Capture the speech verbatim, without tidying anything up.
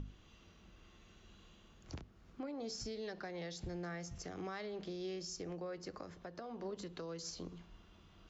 Мы не сильно, конечно, Настя. Маленький ей семь годиков, потом будет осень.